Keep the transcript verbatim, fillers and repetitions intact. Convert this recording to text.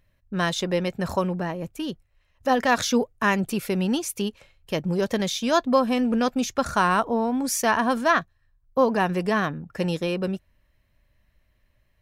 מה שבאמת נכון ובעייתי, ועל כך שהוא אנטי-פמיניסטי, כי הדמויות הנשיות בו הן בנות משפחה או מושא אהבה, או גם וגם, כנראה במקרה.